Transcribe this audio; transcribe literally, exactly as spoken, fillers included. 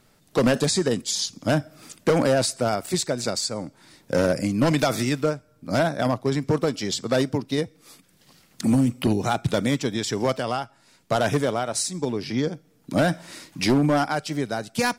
comete acidentes. Não é? Então, esta fiscalização eh, em nome da vida, não é? É uma coisa importantíssima. Daí porque, muito rapidamente, eu disse, eu vou até lá para revelar a simbologia, não é? De uma atividade que,